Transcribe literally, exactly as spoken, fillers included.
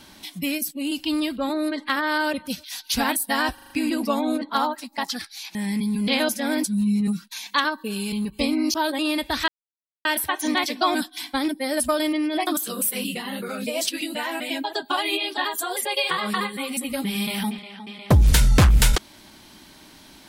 This weekend you're going out. If they try to stop you, you're going off. You got your done and your nails done to you. Outfit and your binge falling at the hottest spot tonight. You're gonna find the fellas rolling in the leg. So say you got a girl, yeah, true, you got a man, but the party ain't fly, so let's take it high. Ladies, leave your man home.